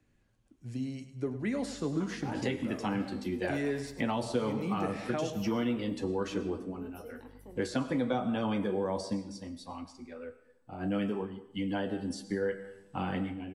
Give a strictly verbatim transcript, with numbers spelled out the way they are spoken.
The the real solution uh, taking the time to do that is and also uh, for just joining into worship with one another. There's something about knowing that we're all singing the same songs together, uh, knowing that we're united in spirit uh, and united